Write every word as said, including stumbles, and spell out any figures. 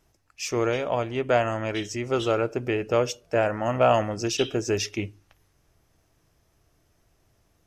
شورای عالی برنامه‌ریزی وزارت بهداشت، درمان و آموزش پزشکی